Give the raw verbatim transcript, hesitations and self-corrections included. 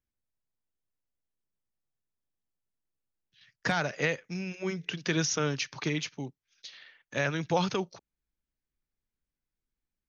Cara, é muito interessante, porque aí, tipo, é, não importa o